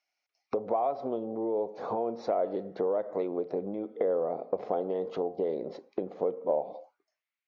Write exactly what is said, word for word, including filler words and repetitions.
The Bosman rule coincided directly with a new era of financial gains in football.